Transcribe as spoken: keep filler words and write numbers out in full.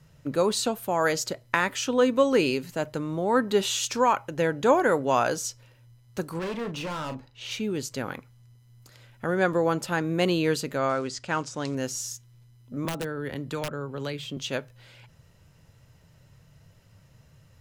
go so far as to actually believe that the more distraught their daughter was, the greater job she was doing. I remember one time many years ago, I was counseling this mother and daughter relationship.